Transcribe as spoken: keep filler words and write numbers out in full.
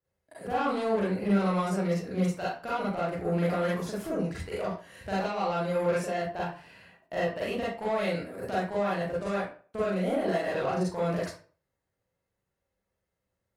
Tämä on juuri nimenomaan se, mistä kannattaakin puhua, mikä on niin se funktio. Tai tavallaan juuri se, että, että itse koin, tai koen, että toi, toimin edelleen erilaisissa kontekstissa.